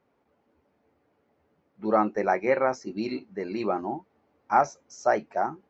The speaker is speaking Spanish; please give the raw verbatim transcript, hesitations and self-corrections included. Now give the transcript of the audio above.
Durante la Guerra Civil del Líbano, As-Saika